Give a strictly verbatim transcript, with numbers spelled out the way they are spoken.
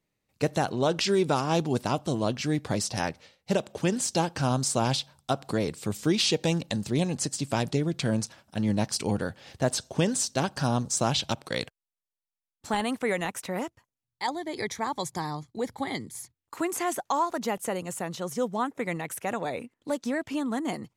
Get that luxury vibe without the luxury price tag. Hit up quince.com slash upgrade for free shipping and three sixty-five day returns on your next order. That's quince.com slash upgrade. Planning for your next trip? Elevate your travel style with Quince. Quince has all the jet-setting essentials you'll want for your next getaway, like European linen,